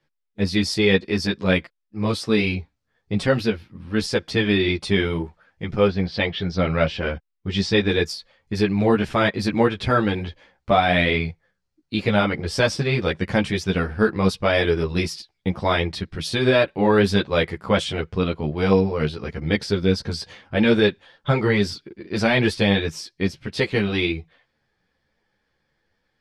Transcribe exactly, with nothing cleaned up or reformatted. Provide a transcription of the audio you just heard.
as you see it? Is it like mostly in terms of receptivity to imposing sanctions on Russia? Would you say that it's is it more defined? Is it more determined by economic necessity, like the countries that are hurt most by it are the least inclined to pursue that, or is it like a question of political will, or is it like a mix of this? Because I know that Hungary is, as I understand it, it's it's particularly